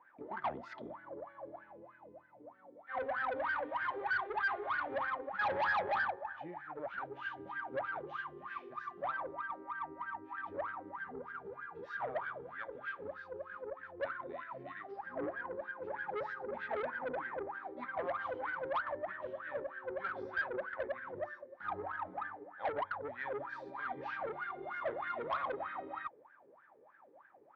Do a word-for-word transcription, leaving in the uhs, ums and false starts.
Urbański.